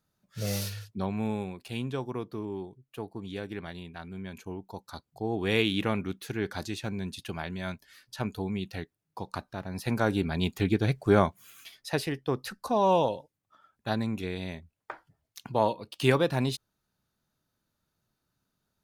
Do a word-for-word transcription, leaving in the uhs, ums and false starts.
네. 너무 개인적으로도 조금 이야기를 많이 나누면 좋을 것 같고 왜 이런 루트를 가지셨는지 좀 알면 참 도움이 될 것 같다라는 생각이 많이 들기도 했고요. 사실 또 특허라는 게 뭐 기업에 다니시